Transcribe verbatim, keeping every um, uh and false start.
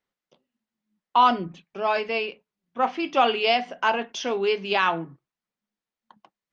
Ond roedd ei broffwydoliaeth ar y trywydd iawn.